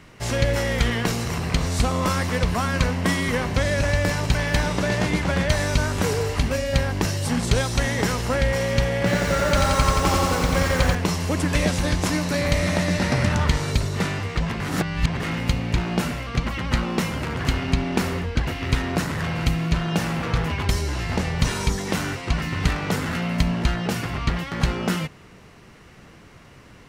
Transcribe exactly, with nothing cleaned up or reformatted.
So I can finally be a better man, baby. And who's there to set me free? Girl, baby, would you listen to me?